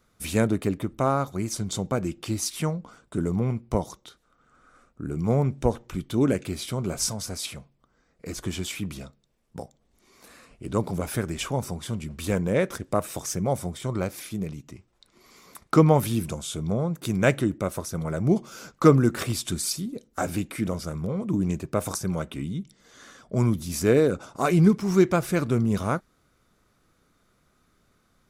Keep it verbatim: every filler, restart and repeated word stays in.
vient de quelque part. Vous voyez, ce ne sont pas des questions que le monde porte. Le monde porte plutôt la question de la sensation. Est-ce que je suis bien? Bon. Et donc, on va faire des choix en fonction du bien-être et pas forcément en fonction de la finalité. Comment vivre dans ce monde qui n'accueille pas forcément l'amour, comme le Christ aussi a vécu dans un monde où il n'était pas forcément accueilli. On nous disait « Ah, il ne pouvait pas faire de miracle ».